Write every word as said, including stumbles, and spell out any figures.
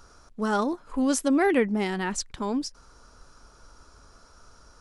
"Well, who was the murdered man?" asked Holmes.